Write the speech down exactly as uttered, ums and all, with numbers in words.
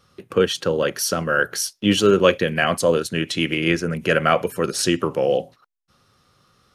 pushed till like summer. Cause usually they like to announce all those new T Vs and then get them out before the Super Bowl.